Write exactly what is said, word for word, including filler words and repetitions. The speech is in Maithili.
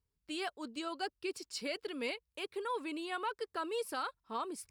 वित्तीय उद्योगक किछु क्षेत्रमे एखनहु विनियमक कमीसँ हम स्तब्ध छी।